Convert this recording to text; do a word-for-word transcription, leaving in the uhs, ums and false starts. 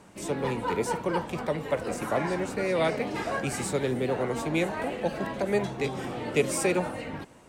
son los intereses con los que estamos participando en ese debate y si son el mero conocimiento o justamente terceros